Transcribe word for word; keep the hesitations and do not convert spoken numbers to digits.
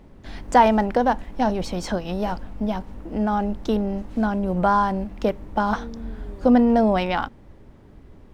ใจมันก็แบบอยากอยู่เฉยๆอยากอยากนอนกินนอนอยู่บ้านเก็ตปะคือมันเหนื่อยอ่ะ